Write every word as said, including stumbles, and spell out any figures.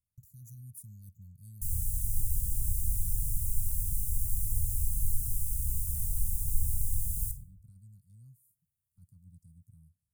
nadchádzajúcom letnom é ó F výpravy na é ó F, aká bude tá výprava?